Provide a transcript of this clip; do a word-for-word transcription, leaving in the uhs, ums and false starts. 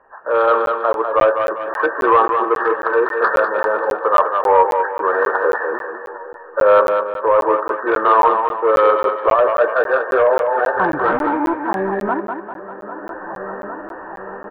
Um, I would like to quickly run through the presentation and then again open up for Q and A session. Um, so I will quickly announce uh, the slides. I, I guess they're all